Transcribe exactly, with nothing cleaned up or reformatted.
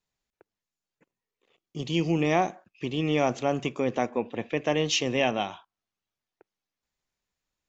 Hirigunea Pirinio Atlantikoetako prefetaren xedea da.